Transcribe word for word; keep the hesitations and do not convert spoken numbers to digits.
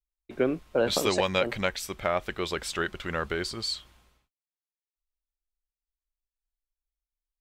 Just the one that connects the path that goes like straight between our bases.